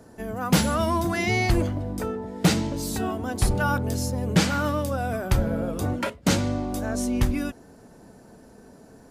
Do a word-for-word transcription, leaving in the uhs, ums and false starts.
Where I'm going, so much darkness in the world. I see you.